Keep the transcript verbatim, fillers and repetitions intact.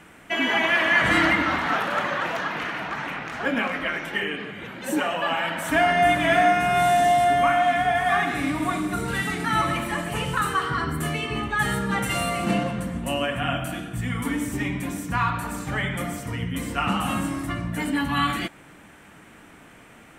And now we got a kid, so I'm singing. Why do you wake the baby? Oh, it's okay, Mama Hops. The baby loves what you're singing. All I have to do is sing to stop the string of sleepy sobs. Cause nobody